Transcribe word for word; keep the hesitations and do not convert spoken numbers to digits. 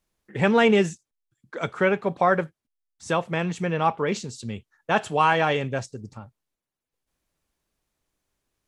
Hemlane is a critical part of self-management and operations to me. That's why I invested the time.